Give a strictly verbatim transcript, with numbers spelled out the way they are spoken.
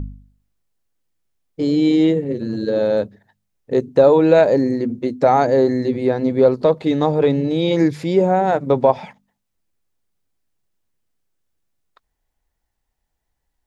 ايه ال- الدولة اللي بتاع اللي بي- يعني بيلتقي نهر النيل فيها ببحر؟